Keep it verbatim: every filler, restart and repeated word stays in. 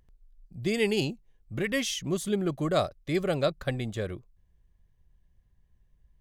దీనిని బ్రిటిష్ ముస్లింలు కూడా తీవ్రంగా ఖండించారు.